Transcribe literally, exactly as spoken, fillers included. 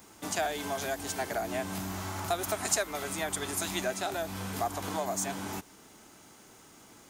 I może jakieś nagranie. Tam jest trochę ciemno, więc nie wiem, czy będzie coś widać, ale warto próbować, nie?